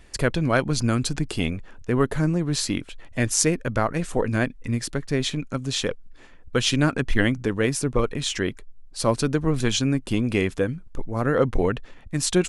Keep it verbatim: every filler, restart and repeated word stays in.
As Captain White was known to the king, they were kindly received, and stayed about a fortnight in expectation of the ship. But she not appearing, they raised their boat a streak, salted the provision the king gave them, put water aboard, and stood